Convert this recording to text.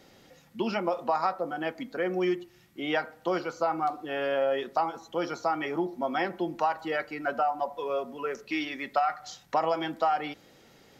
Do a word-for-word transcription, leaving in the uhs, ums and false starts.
Дуже багато мене підтримують. І як той же саме, там, той же самий рух «Моментум», партія, які недавно були в Києві, так, парламентарії.